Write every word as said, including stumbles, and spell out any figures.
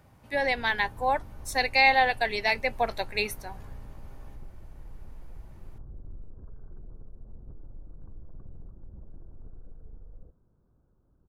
Municipio de Manacor, cerca de la localidad de Portocristo.